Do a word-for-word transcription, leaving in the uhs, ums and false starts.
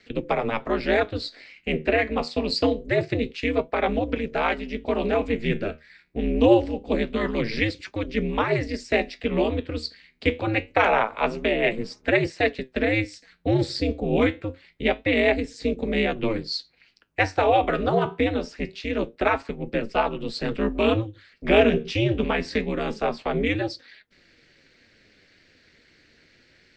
do Paraná Projetos entrega uma solução definitiva para a mobilidade de Coronel Vivida, um novo corredor logístico de mais de sete quilômetros que conectará as B Rs trezentos e setenta e três, cento e cinquenta e oito e a P R quinhentos e sessenta e dois. Esta obra não apenas retira o tráfego pesado do centro urbano, garantindo mais segurança às famílias,